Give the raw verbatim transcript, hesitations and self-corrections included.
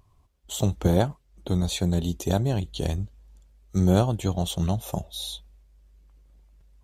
Son père, de nationalité américaine, meurt durant son enfance.